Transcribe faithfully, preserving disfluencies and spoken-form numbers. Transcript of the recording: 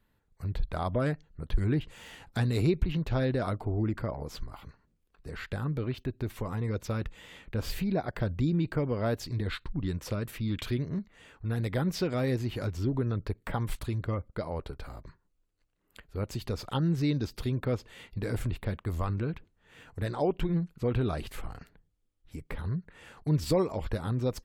Und dabei natürlich einen erheblichen Teil der Alkoholiker ausmachen. Der Stern berichtete vor einiger Zeit, dass viele Akademiker bereits in der Studienzeit viel trinken und eine ganze Reihe sich als sogenannte Kampftrinker geoutet haben. So hat sich das Ansehen des Trinkers in der Öffentlichkeit gewandelt und ein Outing sollte leicht fallen. Hier kann und soll auch der Ansatz